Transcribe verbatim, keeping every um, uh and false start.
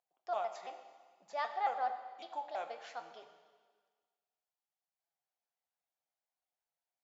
তো আছে জাগরণ ইকো ক্লাবের সঙ্গে।